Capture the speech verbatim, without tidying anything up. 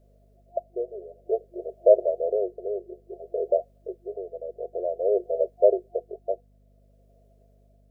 seni on tekkinud sarnane reegel eeljuhtimisega, et inimene peab olema eelnevalt varustatud.